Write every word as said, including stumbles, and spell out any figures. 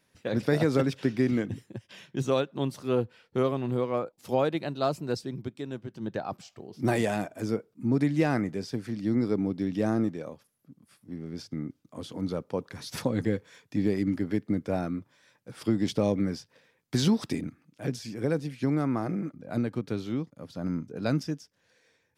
Ja, Mit klar. welcher soll ich beginnen? Wir sollten unsere Hörerinnen und Hörer freudig entlassen, deswegen beginne bitte mit der Abstoß. Naja, also Modigliani, der sehr viel jüngere Modigliani, der auch, wie wir wissen, aus unserer Podcast-Folge, die wir ihm gewidmet haben, früh gestorben ist, besucht ihn als relativ junger Mann an der Côte d'Azur auf seinem Landsitz.